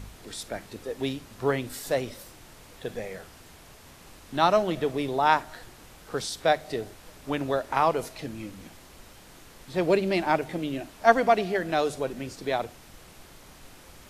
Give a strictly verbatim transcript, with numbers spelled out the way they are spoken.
perspective, that we bring faith to bear. Not only do we lack perspective when we're out of communion. You say, what do you mean out of communion? Everybody here knows what it means to be out of